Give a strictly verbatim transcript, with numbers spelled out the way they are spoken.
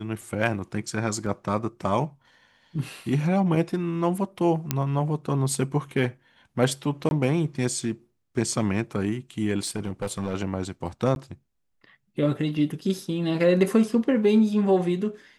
no inferno, tem que ser resgatado e tal. E realmente não votou, não, não votou, não sei por quê. Mas tu também tem esse pensamento aí que ele seria um personagem mais importante? Eu acredito que sim, né, cara? Ele foi super bem desenvolvido